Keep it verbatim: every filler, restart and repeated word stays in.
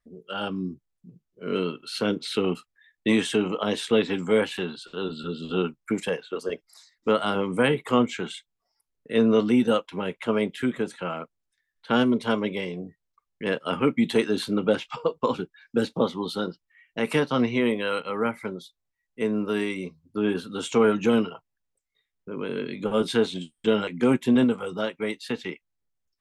um, uh, sense of the use of isolated verses as, as a proof text sort of thing. But I'm very conscious in the lead up to my coming to Cathcart, time and time again, yeah, I hope you take this in the best, best possible sense. I kept on hearing a, a reference in the, the, the story of Jonah. God says to Jonah, go to Nineveh, that great city.